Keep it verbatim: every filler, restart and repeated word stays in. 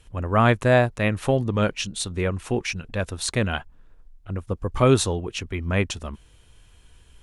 When arrived there, they informed the merchants of the unfortunate death of Skinner, and of the proposal which had been made to them.